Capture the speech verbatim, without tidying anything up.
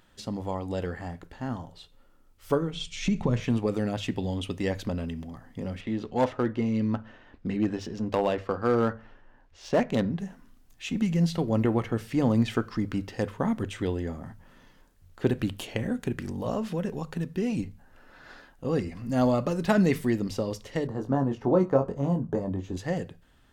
some of our letter hack pals. First, she questions whether or not she belongs with the X-Men anymore. You know, she's off her game. Maybe this isn't the life for her. Second, she begins to wonder what her feelings for creepy Ted Roberts really are. Could it be care? Could it be love? What, what could it be? Oy. Now, uh, by the time they free themselves, Ted has managed to wake up and bandage his head.